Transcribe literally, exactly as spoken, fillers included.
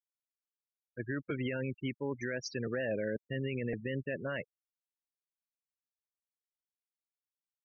A group of young people dressed in red are attending an event at night.